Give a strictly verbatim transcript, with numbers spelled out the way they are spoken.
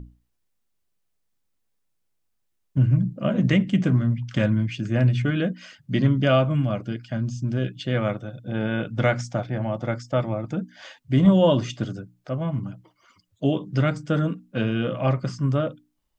Hı hı. Hani denk getirmemiş, gelmemişiz. Yani şöyle benim bir abim vardı. Kendisinde şey vardı. E, Dragstar, Yamaha Dragstar vardı. Beni o alıştırdı. Tamam mı? O Dragstar'ın e, arkasında